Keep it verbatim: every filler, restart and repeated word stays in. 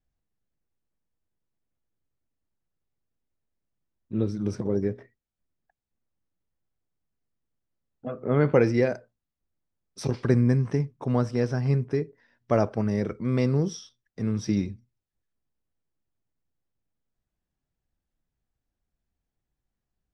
Los, los que aparecían. A a mí me parecía sorprendente cómo hacía esa gente para poner menús en un C D.